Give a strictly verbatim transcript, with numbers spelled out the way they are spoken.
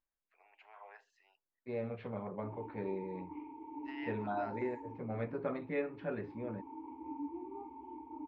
Son mucho mejores, sí. Tiene mucho mejor banco que, Sí, que es el verdad. Madrid en este momento. También tiene muchas lesiones.